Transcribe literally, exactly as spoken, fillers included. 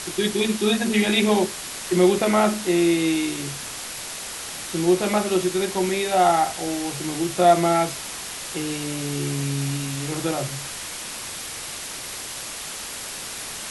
Tú, tú, tú dices si yo elijo, si me gusta más, eh, si me gusta más los sitios de comida o si me gusta más eh, los restaurantes.